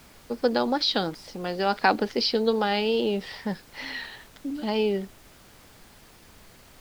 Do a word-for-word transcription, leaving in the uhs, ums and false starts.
Eu vou dar uma chance, mas eu acabo assistindo mais, mais